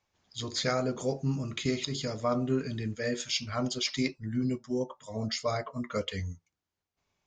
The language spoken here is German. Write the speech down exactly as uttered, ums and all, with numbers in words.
Soziale Gruppen und kirchlicher Wandel in den welfischen Hansestädten Lüneburg, Braunschweig und Göttingen.